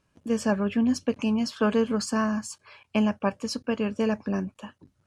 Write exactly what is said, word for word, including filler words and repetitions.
Desarrolla unas pequeñas flores rosadas en la parte superior de la planta.